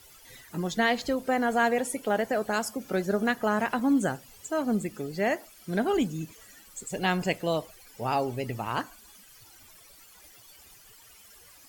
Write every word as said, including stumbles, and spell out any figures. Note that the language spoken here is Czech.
A možná ještě úplně na závěr si kladete otázku, proč zrovna Klára a Honza. Co, Honziku, že? Mnoho lidí se nám řeklo, wow, vy dva?